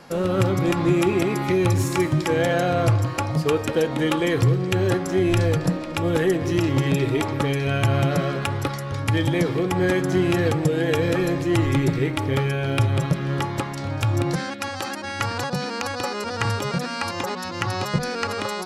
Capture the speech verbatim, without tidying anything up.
छो त दिल हुन जी मुंहिंजी हिकु दिल हुन जी मुंहिंजी हिकु